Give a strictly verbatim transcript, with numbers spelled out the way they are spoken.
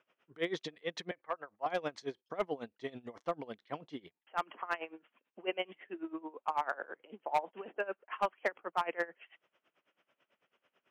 Based in intimate partner violence is prevalent in Northumberland County. Sometimes women who are involved with a healthcare provider